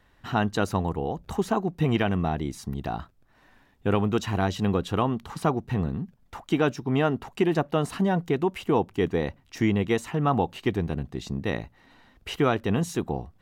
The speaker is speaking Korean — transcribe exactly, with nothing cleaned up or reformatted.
한자성어로 토사구팽이라는 말이 있습니다. 여러분도 잘 아시는 것처럼 토사구팽은 토끼가 죽으면 토끼를 잡던 사냥개도 필요 없게 돼 주인에게 삶아 먹히게 된다는 뜻인데 필요할 때는 쓰고